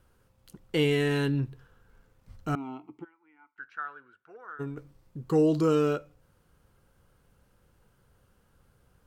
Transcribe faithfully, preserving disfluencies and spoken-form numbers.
And uh, apparently after Charlie was born, Golda